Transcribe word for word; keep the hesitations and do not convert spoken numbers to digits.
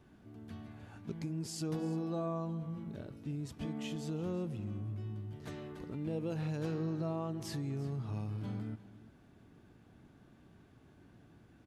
Looking so long at these pictures of you, but I never held on to your heart.